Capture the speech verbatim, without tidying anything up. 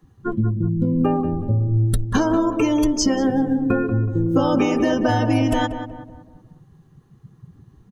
How can you forget the Babylon?